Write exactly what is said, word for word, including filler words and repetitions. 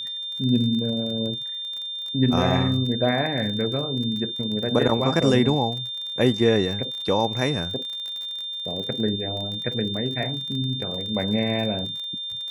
nhìn ờ, nhìn ra Ờ, người ta à, đâu có dịch mà người ta bên chết ông có quá cách ly trời. đúng không? Ê ghê vậy. cách Chỗ ông thấy hả? Trời, cách ly ờ, cách ly mấy tháng. Trời, bà Nga là